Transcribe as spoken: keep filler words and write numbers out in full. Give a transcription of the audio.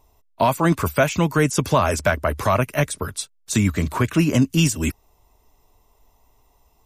Offering professional-grade supplies backed by product experts so you can quickly and easily